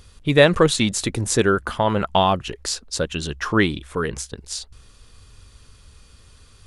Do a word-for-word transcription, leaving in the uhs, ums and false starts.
He then proceeds to consider common objects, such as a tree, for instance.